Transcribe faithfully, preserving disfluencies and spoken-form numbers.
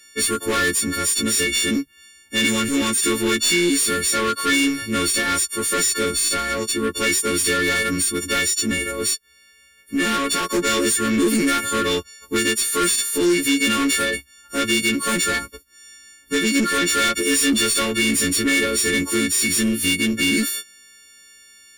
is required some customization. Anyone who wants to avoid cheese or sour cream knows to ask for Fresco style to replace those dairy items with diced tomatoes. Now Taco Bell is removing that hurdle with its first fully vegan entree, a vegan Crunchwrap. The vegan Crunchwrap isn't just all beans and tomatoes, it includes seasoned vegan beef,